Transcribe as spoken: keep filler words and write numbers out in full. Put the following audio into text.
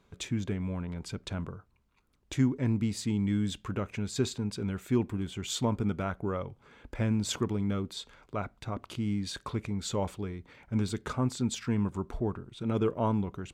a Tuesday morning in September. Two N B C News production assistants and their field producers slump in the back row, pens scribbling notes, laptop keys clicking softly, and there's a constant stream of reporters and other onlookers